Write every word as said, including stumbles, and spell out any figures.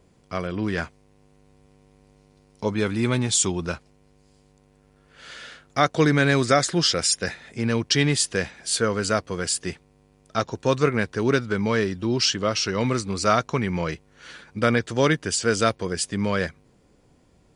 Aleluja. Objavljivanje suda. Ako li me ne uzaslušaste i ne učiniste sve ove zapovesti, ako podvrgnete uredbe moje i duši vašoj omrznu zakoni moji, da ne tvorite sve zapovesti moje,